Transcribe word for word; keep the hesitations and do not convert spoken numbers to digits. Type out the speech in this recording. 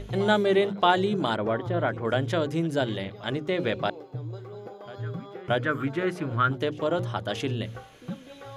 तेन्ना मेरेन पाली मारवाडच्या राठोडांच्या अधीन जाल्लें आनी ते वेपारी राजा विजय सिंहान तें परत हाताशिल्लें.